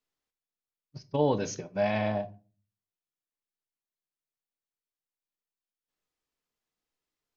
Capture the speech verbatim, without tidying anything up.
そうですよね。